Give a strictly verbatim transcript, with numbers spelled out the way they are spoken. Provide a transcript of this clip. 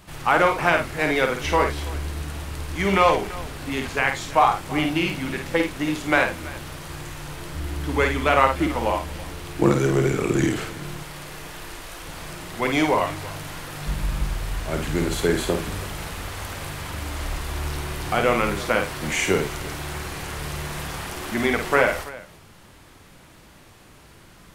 I don't have any other choice. You know the exact spot. We need you to take these men to where you let our people off. When are they ready to leave? When you are. Aren't you gonna say something? I don't understand. You should. You mean a prayer?